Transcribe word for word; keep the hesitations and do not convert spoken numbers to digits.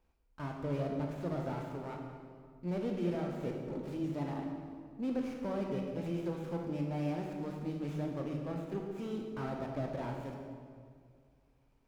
A to je Maxova zásluha. Nevybíral si podřízené, nýbrž kolegy, kteří jsou schopni nejen skvostných myšlenkových konstrukcí, ale také práce.